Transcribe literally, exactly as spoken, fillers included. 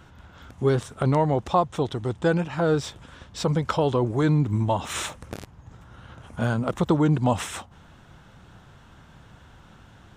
with a normal pop filter, but then it has something called a wind muff. And I put the wind muff